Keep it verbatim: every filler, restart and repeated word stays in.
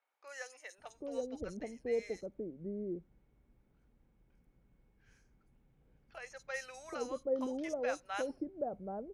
ก็ยังเห็นทำตัวปกติดีปกติดีใครจะไปรู้ล่ะว่าเขาคิดแบบนั้นเขาคิดแบบนั้น